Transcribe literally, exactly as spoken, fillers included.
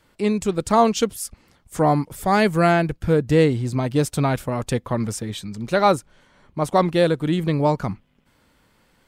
into the townships from five rand per day. He's my guest tonight for our tech conversations. Mhlekazi Maskwamkele, good evening, welcome.